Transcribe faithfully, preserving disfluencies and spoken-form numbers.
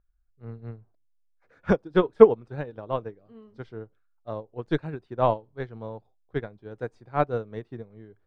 嗯嗯，就就就我们昨天也聊到那个，嗯、就是呃，我最开始提到为什么会感觉在其他的媒体领域